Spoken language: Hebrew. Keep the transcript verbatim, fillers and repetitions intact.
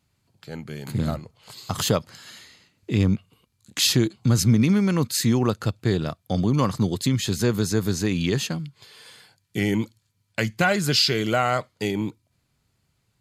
כן, במילאנו. עכשיו, כשמזמינים ממנו ציור לקפלה, אומרים לו, אנחנו רוצים שזה וזה וזה יהיה שם? הייתה איזו שאלה,